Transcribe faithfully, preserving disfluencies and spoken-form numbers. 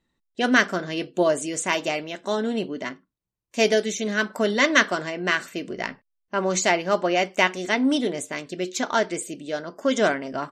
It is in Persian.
یا مکانهای بازی و سرگرمی قانونی بودن. تعدادشون هم کلاً مکانهای مخفی بودن و مشتریها باید دقیقاً میدونستن که به چه آدرسی بیان و کجا رو نگاه